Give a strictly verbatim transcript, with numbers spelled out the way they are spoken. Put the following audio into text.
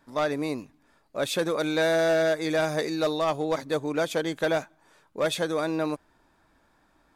الظالمين، وأشهد أن لا إله إلا الله وحده لا شريك له، وأشهد أن